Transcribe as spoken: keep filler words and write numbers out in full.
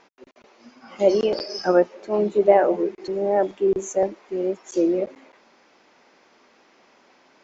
hari abatumvira ubutumwa bwiza bwerekeye